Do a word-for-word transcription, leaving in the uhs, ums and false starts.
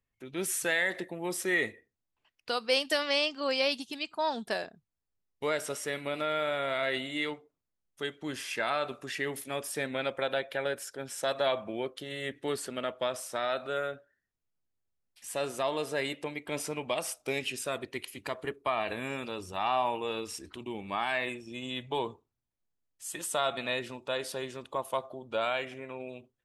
Tudo certo com você? Tô bem também, Gu. E aí, o que que me conta? Pô, essa semana aí eu fui puxado, puxei o final de semana pra dar aquela descansada boa que, pô, semana passada essas aulas aí estão me cansando bastante, sabe? Ter que ficar preparando as aulas e tudo mais e, pô, você sabe, né? Juntar isso aí junto com a faculdade não.